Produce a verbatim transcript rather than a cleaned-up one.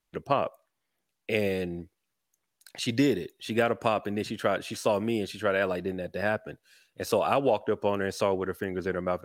a pop. And she did it. She got a pop, and then she tried, she saw me and she tried to act like it didn't have to happen. And so I walked up on her and saw her with her fingers in her mouth.